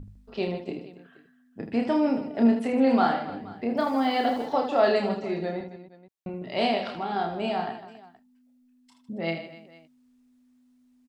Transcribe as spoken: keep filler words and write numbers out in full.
מסכים איתי. ופתאום הם מציעים לי מים, פתאום לקוחות שואלים אותי, איך, מה, מי את?